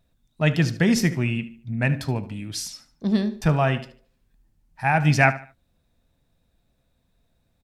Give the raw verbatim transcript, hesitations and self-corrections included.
like it's basically mental abuse mm-hmm. to like have these app